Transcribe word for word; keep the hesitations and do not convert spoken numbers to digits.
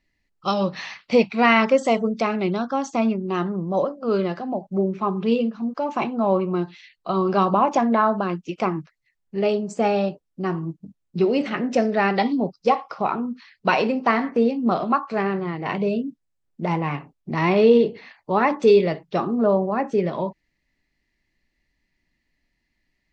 Ừ, thiệt ra cái xe Phương Trăng này nó có xe giường nằm, mỗi người là có một buồng phòng riêng, không có phải ngồi mà ờ, gò bó chân đâu, bà chỉ cần lên xe nằm duỗi thẳng chân ra đánh một giấc khoảng bảy đến tám tiếng, mở mắt ra là đã đến Đà Lạt đấy. Quá chi là chuẩn luôn, quá chi là ok.